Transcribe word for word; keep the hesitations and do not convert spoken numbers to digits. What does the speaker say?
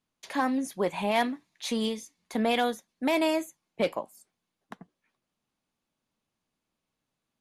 It comes with ham, cheese, tomatoes, mayonnaise, pickles.